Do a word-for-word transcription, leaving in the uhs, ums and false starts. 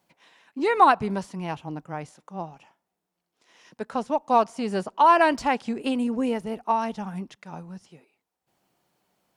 You might be missing out on the grace of God. Because what God says is, I don't take you anywhere that I don't go with you.